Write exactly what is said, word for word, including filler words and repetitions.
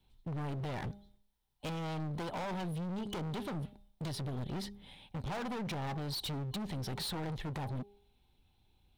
right there. And they all have unique and different disabilities, and part of their job is to do things like sorting through government